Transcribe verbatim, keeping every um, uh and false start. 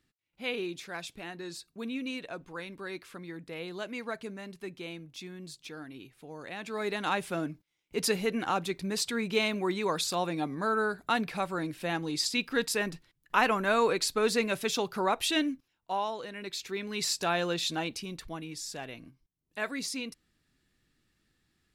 Hey, Trash Pandas. When you need a brain break from your day, let me recommend the game June's Journey for Android and iPhone. It's a hidden object mystery game where you are solving a murder, uncovering family secrets, and, I don't know, exposing official corruption, all in an extremely stylish nineteen twenties setting. Every scene